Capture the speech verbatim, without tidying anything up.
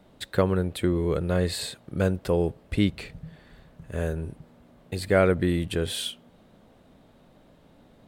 He's coming into a nice mental peak, and he's got to be just